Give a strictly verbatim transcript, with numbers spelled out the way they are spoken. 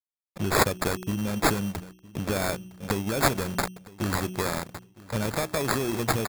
the subject, you mentioned that the resident is the brain. And I thought that was really interesting